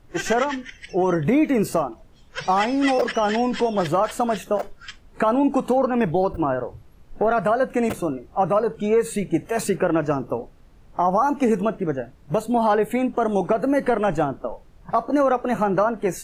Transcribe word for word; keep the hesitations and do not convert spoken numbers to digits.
शर्म और ढीठ इंसान आईन और कानून को मजाक समझता हो, कानून को तोड़ने में बहुत माहिर हो और अदालत की नहीं सुननी, अदालत की ऐसी की तैसी करना जानता हो, आवाम की खिदमत की बजाय बस मुखालिफिन पर मुकदमे करना जानता हो, अपने और अपने खानदान के